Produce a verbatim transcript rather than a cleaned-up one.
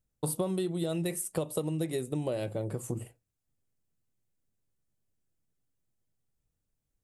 Osman Bey, bu Yandex kapsamında gezdim bayağı kanka, full.